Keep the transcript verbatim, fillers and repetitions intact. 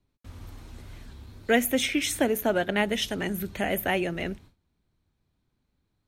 راستش هیچ سالی سابقه نداشته من زودتر از ایام